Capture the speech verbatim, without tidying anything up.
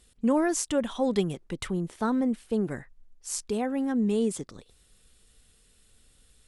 Nora stood holding it between thumb and finger, staring amazedly.